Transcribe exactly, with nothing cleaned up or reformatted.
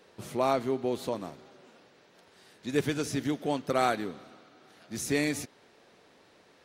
Flávio Bolsonaro. De Defesa Civil, contrário. De Ciência